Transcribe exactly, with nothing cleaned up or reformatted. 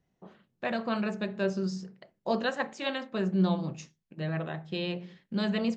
Pero con respecto a sus otras acciones, pues no mucho. De verdad que no es de mis